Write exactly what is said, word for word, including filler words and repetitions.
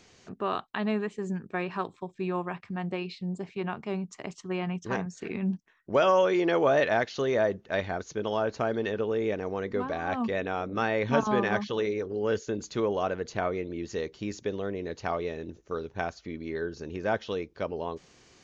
but I know this isn't very helpful for your recommendations if you're not going to Italy anytime soon. Well, you know what? Actually, I I have spent a lot of time in Italy and I want to go back. Wow. And uh, my husband Oh, actually listens to a lot of Italian music. He's been learning Italian for the past few years and he's actually come along